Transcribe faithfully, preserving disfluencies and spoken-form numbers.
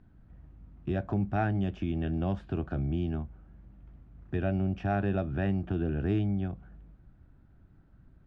e accompagnaci nel nostro cammino per annunciare l'avvento del regno